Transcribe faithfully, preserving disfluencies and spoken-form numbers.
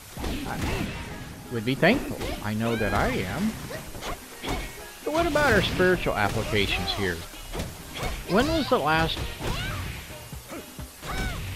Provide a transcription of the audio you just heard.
I would be thankful. I know that I am. But what about our spiritual applications here? When was the last